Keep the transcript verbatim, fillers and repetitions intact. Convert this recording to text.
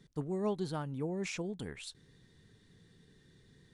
The world is on your shoulders.